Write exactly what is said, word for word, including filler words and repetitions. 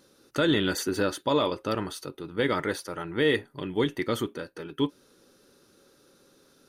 Tallinlaste seas palavalt armastatud veganrestoran V on Wolti kasutajatele tut-